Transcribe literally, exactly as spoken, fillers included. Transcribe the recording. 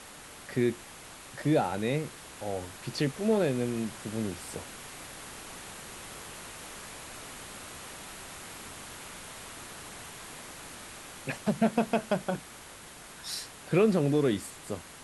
그, 그 안에 어, 빛을 뿜어내는 부분이 있어. 그런 정도로 있어.